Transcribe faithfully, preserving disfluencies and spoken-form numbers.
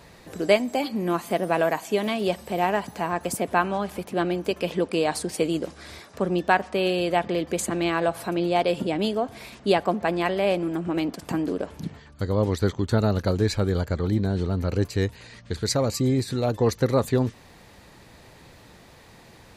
Prudentes, no hacer valoraciones y esperar hasta que sepamos efectivamente qué es lo que ha sucedido. Por mi parte, darle el pésame a los familiares y amigos y acompañarles en unos momentos tan duros. Acabamos de escuchar a la alcaldesa de La Carolina, Yolanda Reche, que expresaba así la consternación